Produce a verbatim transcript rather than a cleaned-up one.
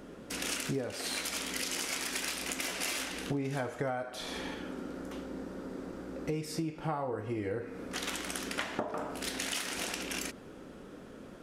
Yes, we have got A C power here.